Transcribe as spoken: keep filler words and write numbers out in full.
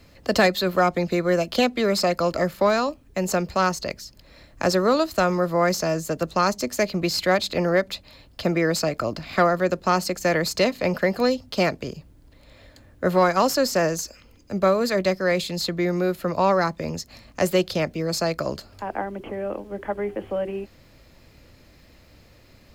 The types of wrapping paper that can't be recycled are foil and some plastics. As a rule of thumb, Ravoy says that the plastics that can be stretched and ripped can be recycled. However, the plastics that are stiff and crinkly can't be. Ravoy also says bows or decorations should be removed from all wrappings as they can't be recycled. At our material recovery facility,